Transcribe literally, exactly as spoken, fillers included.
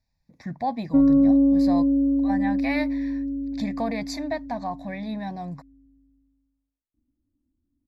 불법이거든요. 그래서 만약에 길거리에 침 뱉다가 걸리면은